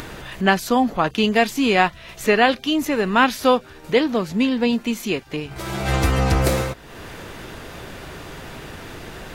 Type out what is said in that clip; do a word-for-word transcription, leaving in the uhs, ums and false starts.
Nazón Joaquín García será el quince de marzo del dos mil veintisiete.